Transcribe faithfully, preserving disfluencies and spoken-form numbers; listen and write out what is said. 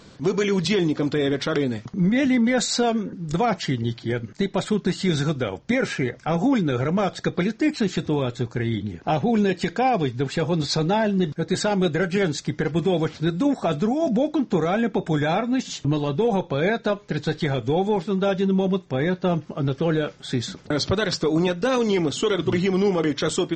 Вы были удзельнікам тыя вечарыны. Мелі месца два чыннікі, ты па сутнасці згадаў. Першы агульная грамадска-палітычная сітуацыя ў краіне, агульная цікавасць да ўсяго нацыянальны, гэты самы драджэнскі перабудовачны дух, а другого боку натуральная папулярнасць маладога паэта, тридцацігадовага ўжо на дадзены момант паэта Анатолія Сыса. Гаспадарства, у нядаўнім сорок другім нумары часопіса